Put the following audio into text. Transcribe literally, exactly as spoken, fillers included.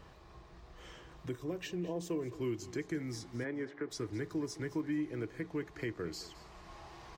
The collection also includes Dickens' manuscripts of Nicholas Nickleby and the Pickwick Papers.